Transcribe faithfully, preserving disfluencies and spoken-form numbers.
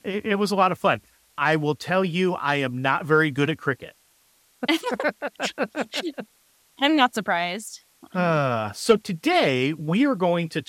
it, it was a lot of fun. I will tell you, I am not very good at cricket. I'm not surprised. Uh, so today we are going to